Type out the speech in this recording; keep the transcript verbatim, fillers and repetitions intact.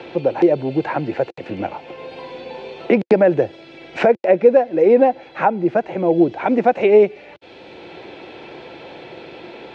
اتفضل الحقيقه بوجود حمدي فتحي في الملعب. ايه الجمال ده؟ فجاه كده لقينا حمدي فتحي موجود. حمدي فتحي ايه؟